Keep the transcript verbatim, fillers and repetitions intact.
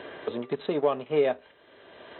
And you can see one here